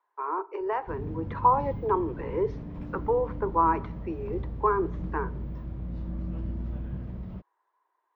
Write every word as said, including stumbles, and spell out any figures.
eleven retired numbers above the right field grandstand.